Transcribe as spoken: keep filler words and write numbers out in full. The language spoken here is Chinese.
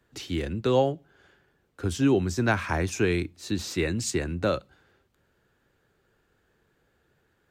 甜的哦。可是我们现在海水是咸咸的。